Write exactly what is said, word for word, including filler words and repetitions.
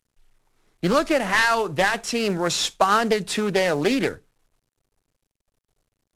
You look at how that team responded to their leader.